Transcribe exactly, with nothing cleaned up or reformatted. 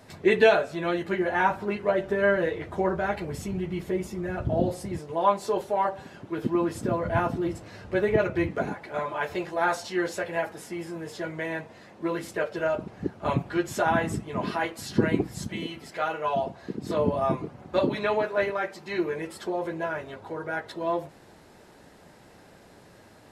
It does. You know, you put your athlete right there at quarterback, and we seem to be facing that all season long so far with really stellar athletes. But they got a big back. Um, I think last year, second half of the season, this young man really stepped it up. Um, good size, you know, height, strength, speed. He's got it all. So, um, but we know what they like to do, and it's twelve and nine. You know, quarterback twelve.